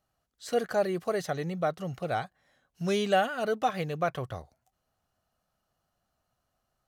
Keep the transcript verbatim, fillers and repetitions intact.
सोरखारि फरायसालिनि बाथरुमफोरा मैला आरो बाहायनो बाथाव-थाव।